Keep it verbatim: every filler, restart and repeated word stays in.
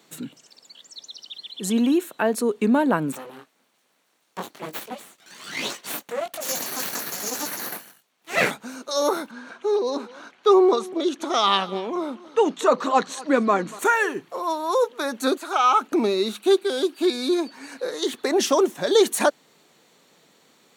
Sie lief also immer langsamer. Doch plötzlich spürte sie oh, oh, du musst mich tragen. Du zerkratzt mir mein Fell. Oh, bitte trag mich, Kikiki. Ich bin schon völlig zer...